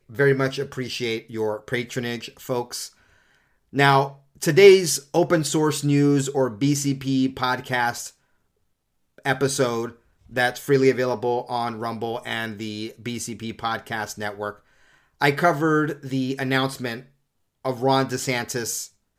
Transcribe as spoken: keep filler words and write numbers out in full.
Very much appreciate your patronage, folks. Now, today's Open Source News or B C P podcast episode that's freely available on Rumble and the B C P podcast network, I covered the announcement of Ron DeSantis